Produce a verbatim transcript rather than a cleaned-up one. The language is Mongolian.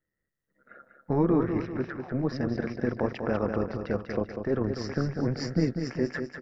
Өөрөөр хэлбэл хүмүүс амьдрал дээр болж байгаа бодит явдлууд дээр үндэслэн үндэсний эзлээс